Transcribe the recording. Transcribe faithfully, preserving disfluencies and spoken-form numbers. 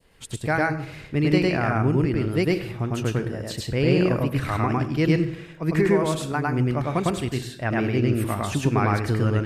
i gang, men i dag er mundbindet væk, håndtrykket er tilbage, og vi krammer igen, og vi køber også langt mindre håndsprit, er meldingen fra supermarkedskæderne.